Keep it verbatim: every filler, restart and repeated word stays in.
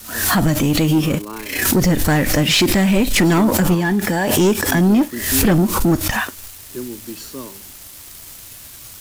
हवा दे रही है। उधर पारदर्शिता है चुनाव अभियान का एक अन्य प्रमुख मुद्दा।